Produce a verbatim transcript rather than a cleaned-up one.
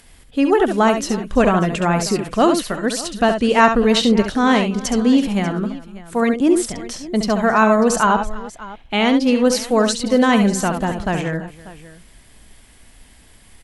He would have liked to put on a dry suit of clothes first, but the apparition declined to leave him for an instant until her hour was up, and he was forced to deny himself that pleasure.